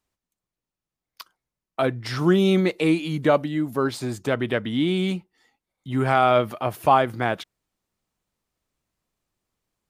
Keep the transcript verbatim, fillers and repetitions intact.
a dream A E W versus W W E. You have a five match